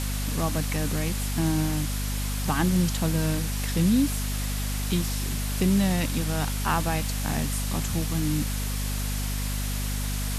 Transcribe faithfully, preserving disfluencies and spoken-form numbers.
Robert Galbraith. Äh, wahnsinnig tolle Krimis. Ich finde ihre Arbeit als Autorin